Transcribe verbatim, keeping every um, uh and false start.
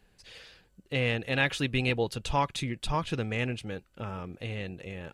and and actually being able to talk to you talk to the management um, and and